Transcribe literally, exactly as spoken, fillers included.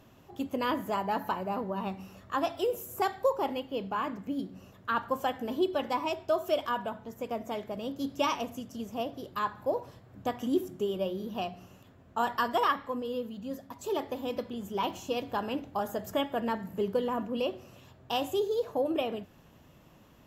कितना ज़्यादा फ़ायदा हुआ है। अगर इन सब को करने के बाद भी आपको फ़र्क नहीं पड़ता है तो फिर आप डॉक्टर से कंसल्ट करें कि क्या ऐसी चीज़ है कि आपको तकलीफ़ दे रही है। और अगर आपको मेरे वीडियोस अच्छे लगते हैं तो प्लीज़ लाइक, शेयर, कमेंट और सब्सक्राइब करना बिल्कुल ना भूलें। ऐसी ही होम रेमेडी